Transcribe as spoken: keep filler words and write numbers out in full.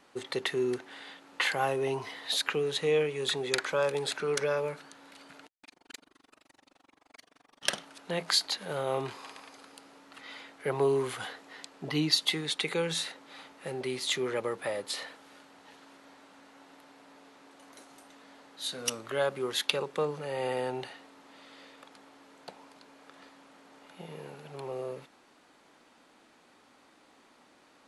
with the two driving screws here using your driving screwdriver. Next, um, remove these two stickers and these two rubber pads. So grab your scalpel and yeah, remove